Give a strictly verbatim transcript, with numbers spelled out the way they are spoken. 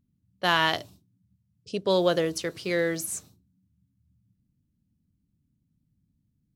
that people, whether it's your peers,